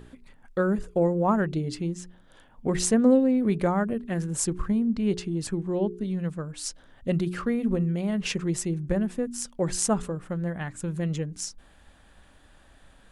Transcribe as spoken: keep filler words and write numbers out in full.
earth, or water deities, were similarly regarded as the supreme deities who ruled the universe and decreed when man should receive benefits or suffer from their acts of vengeance.